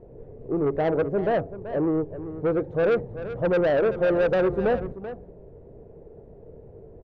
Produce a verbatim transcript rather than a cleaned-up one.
यिनीहरू काम गर्छ नि त अनि प्रोजेक्ट छोरे खबर आएर कल गर्दा रहेछु म